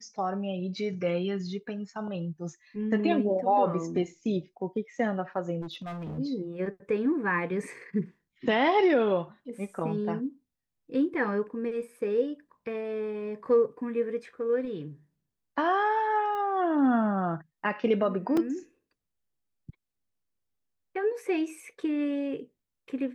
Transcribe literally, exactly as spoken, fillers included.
brainstorming aí de ideias, de pensamentos. Você tem algum Muito hobby bom. específico? O que que você anda fazendo ultimamente? Sim, eu tenho vários. Sério? Me conta. Sim. Então, eu comecei é, co- com livro de colorir. Ah! Aquele Bob Goods? Uhum. Eu não sei se que, que livro